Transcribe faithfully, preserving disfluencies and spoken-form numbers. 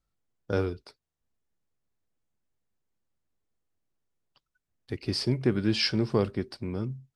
Evet. Ya kesinlikle bir de şunu fark ettim ben.